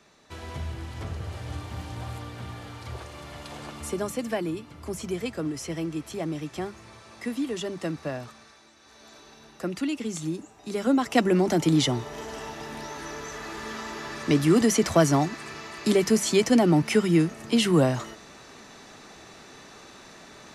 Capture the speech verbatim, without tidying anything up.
C'est dans cette vallée, considérée comme le Serengeti américain, que vit le jeune Thumper. Comme tous les grizzlies, il est remarquablement intelligent. Mais du haut de ses trois ans, il est aussi étonnamment curieux et joueur.